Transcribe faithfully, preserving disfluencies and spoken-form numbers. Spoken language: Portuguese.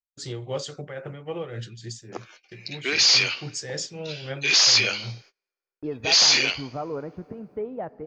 Assim, eu gosto de acompanhar também o Valorant. Não sei se você, você curte. Esse, curte C S, não é muito esse, também, né? Exatamente, esse. O Valorant eu tentei até